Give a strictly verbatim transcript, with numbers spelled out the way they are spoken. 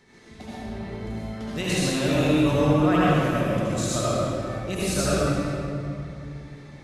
This may only involve nine. If so,